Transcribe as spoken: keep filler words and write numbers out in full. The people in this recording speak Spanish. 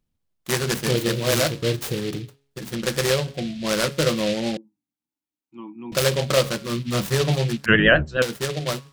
Y eso que se quiere modelar. Súper chévere. Él siempre ha querido como modelar, pero no, no nunca le he comprado. O sea, no, no ha sido como mi prioridad. O sea, ha sido como algo